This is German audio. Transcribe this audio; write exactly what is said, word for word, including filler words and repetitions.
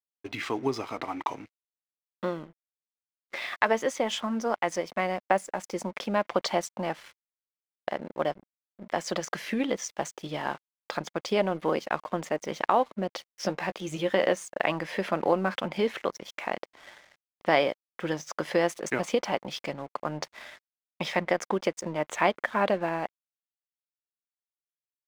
die Verursacher drankommen. Mhm. Aber es ist ja schon so, also ich meine, was aus diesen Klimaprotesten herv- ähm, oder was so das Gefühl ist, was die ja transportieren und wo ich auch grundsätzlich auch mit sympathisiere, ist ein Gefühl von Ohnmacht und Hilflosigkeit, weil du das Gefühl hast, es Ja, passiert halt nicht genug. Und ich fand ganz gut, jetzt in der Zeit gerade war